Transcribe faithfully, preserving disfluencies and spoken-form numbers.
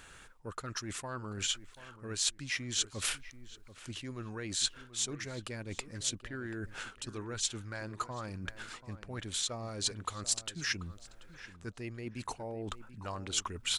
or country farmers, are a species of the human race so gigantic and superior to the rest of mankind in point of size and constitution that they may be called nondescripts.